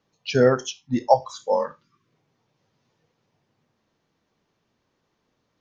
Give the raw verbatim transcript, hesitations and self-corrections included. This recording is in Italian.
Church di Oxford.